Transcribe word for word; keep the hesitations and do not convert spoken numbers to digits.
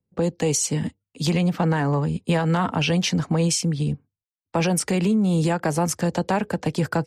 поэтессе Елене Фанайловой, и она о женщинах моей семьи. По женской линии я казанская татарка, таких как